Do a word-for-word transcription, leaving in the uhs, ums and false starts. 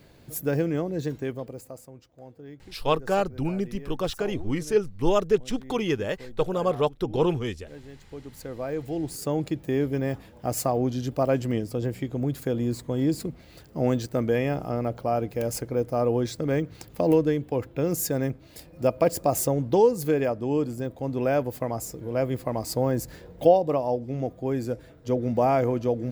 সরকার দুর্নীতি প্রকাশকারী হুইসেল ব্লোয়ারদের চুপ করিয়ে দেয়, তখন আমার রক্ত গরম হয়ে যায়। a saúde de Pará de Minas. Então a gente fica muito feliz com isso, onde também a Ana Clara, que é a secretária hoje também, falou da importância, né, da participação dos vereadores, né, quando leva, formação, leva informações, cobra alguma coisa de algum bairro ou de algum